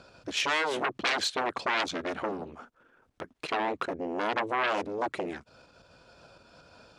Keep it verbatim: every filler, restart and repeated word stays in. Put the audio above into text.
The shoes were placed in a closet at home, but Carol could not avoid looking at them.